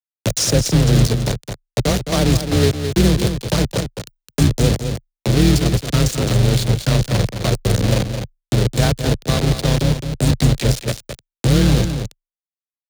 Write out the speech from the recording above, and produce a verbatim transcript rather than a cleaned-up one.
That's the reason that dark bodies create feelings of fight. The reason is constant emotional self-help by the remote. To adapt to the problem solving, you do just that. Learn more.